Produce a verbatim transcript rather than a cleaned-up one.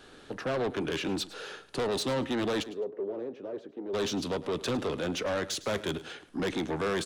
Travel conditions, total snow accumulations of up to one inch and ice accumulations of up to a tenth of an inch are expected, making for very